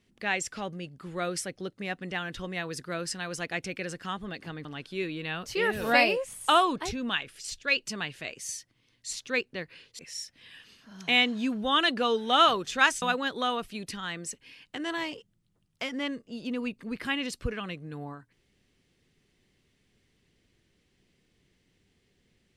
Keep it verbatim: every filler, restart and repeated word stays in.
guys called me gross, like looked me up and down and told me I was gross. And I was like, I take it as a compliment coming from like you, you know? To your Ew. face? Oh, I... to my, straight to my face. Straight there. And you want to go low, trust. So I went low a few times. And then I, and then, you know, we, we kind of just put it on ignore.